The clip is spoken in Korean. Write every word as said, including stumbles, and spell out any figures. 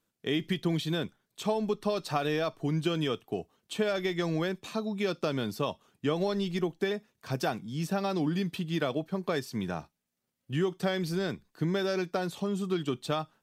에이피통신은 처음부터 잘해야 본전이었고 최악의 경우엔 파국이었다면서 영원히 기록될 가장 이상한 올림픽이라고 평가했습니다. 뉴욕타임스는 금메달을 딴 선수들조차